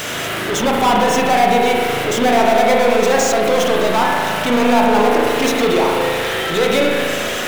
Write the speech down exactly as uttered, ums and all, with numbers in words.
उसमें पारदर्शिता रहती थी, उसमें रहता था कि वो मुझे संतुष्ट होता था कि मैंने अपना मत किसको दिया। लेकिन